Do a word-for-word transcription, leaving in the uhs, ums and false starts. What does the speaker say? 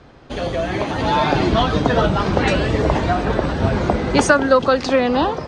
ये सब local train है।